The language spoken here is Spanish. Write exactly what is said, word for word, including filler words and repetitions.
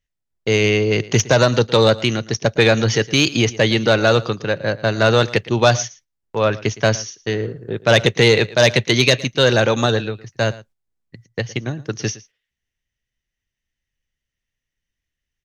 eh, te está dando todo a ti, no te está pegando hacia ti y está yendo al lado contra, al lado al que tú vas o al que estás, eh, para que te, para que te llegue a ti todo el aroma de lo que está, este, así, ¿no? Entonces,